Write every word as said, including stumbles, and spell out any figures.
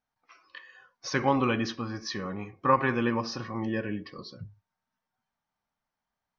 Secondo le disposizioni proprie delle vostre famiglie religiose.